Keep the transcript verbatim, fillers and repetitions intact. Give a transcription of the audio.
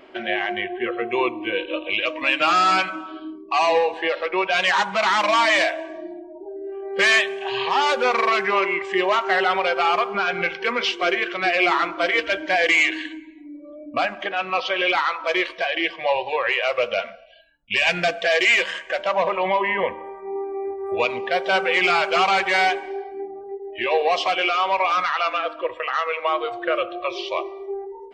يعني في حدود الاطمئنان أو في حدود أن يعبر عن رأيه. فهذا الرجل في واقع الأمر إذا أردنا أن نلتمس طريقنا إلى عن طريق التاريخ ما يمكن أن نصل إلى عن طريق تاريخ موضوعي أبدا، لأن التاريخ كتبه الأمويون وانكتب إلى درجة وصل الأمر. أنا على ما أذكر في العام الماضي ذكرت قصة